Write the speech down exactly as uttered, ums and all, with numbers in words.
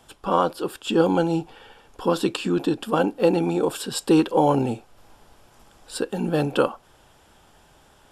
parts of Germany prosecuted one enemy of the state only, the inventor.